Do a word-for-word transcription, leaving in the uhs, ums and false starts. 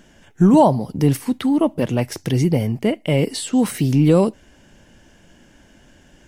L'uomo del futuro per l'ex presidente è suo figlio.